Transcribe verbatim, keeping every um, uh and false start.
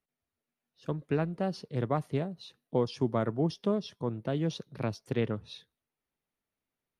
Son plantas herbáceas o subarbustos con tallos rastreros.